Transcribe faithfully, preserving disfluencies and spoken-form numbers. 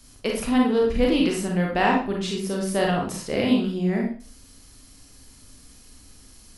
It's kind of a pity to send her back when she's so set on staying here.